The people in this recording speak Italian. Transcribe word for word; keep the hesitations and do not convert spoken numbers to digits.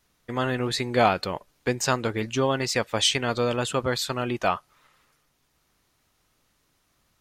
Rimane lusingato, pensando che il giovane sia affascinato dalla sua personalità.